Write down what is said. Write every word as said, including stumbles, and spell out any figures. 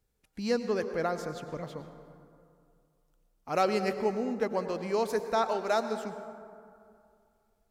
tiendo de esperanza en su corazón. Ahora bien, es común que cuando Dios está obrando en su